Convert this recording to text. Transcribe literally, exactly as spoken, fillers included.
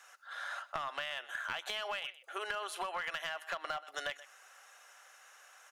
Oh man, I can't wait. Who knows what we're going to have coming up in the next